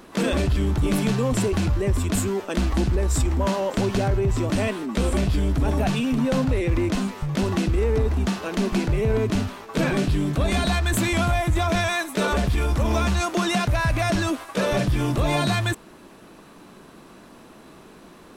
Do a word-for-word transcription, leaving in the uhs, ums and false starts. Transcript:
If you don't say he bless you too and he will bless you more, oh yeah, raise your hand. Maka iyo meregi, only meregi, and no be meregi. Oh yeah, let me see you raise your hands now. Oh I know bully I can't get you. Oh yeah, let me